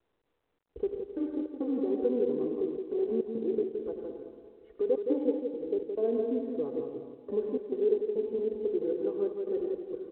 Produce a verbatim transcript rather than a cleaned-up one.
Škoda, že se talentní slavy musí se vyrobit něco drobnohledného.